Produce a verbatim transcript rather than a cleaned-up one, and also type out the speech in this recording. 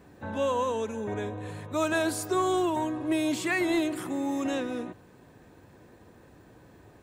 بارونه گلستون میشه این خونه.